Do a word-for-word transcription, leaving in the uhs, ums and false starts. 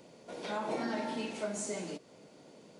How can I keep from singing?